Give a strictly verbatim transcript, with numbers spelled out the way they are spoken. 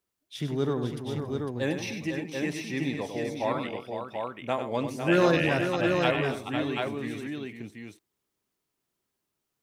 She literally, she literally, and then she didn't kiss Jimmy the whole party. The whole party. Not once. Really, really, I was really, I was really confused.